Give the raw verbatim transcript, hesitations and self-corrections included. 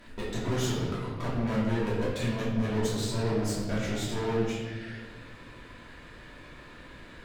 To push a couple more bit at ten megabits or so with some battery storage.